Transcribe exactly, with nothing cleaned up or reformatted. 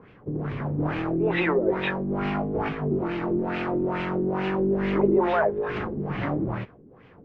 Easy right. Medium left.